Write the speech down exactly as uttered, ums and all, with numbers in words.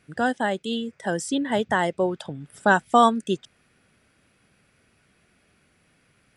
唔該快啲，頭先喺大埔同發坊跌